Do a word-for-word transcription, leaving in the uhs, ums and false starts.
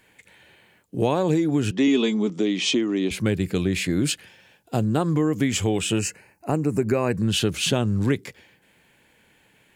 While he was dealing with these serious medical issues, a number of his horses, under the guidance of son Rick,